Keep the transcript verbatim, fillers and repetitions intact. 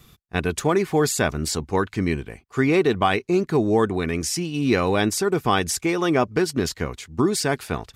and a twenty-four seven support community. Created by Inc award-winning C E O and certified scaling-up business coach Bruce Eckfeldt,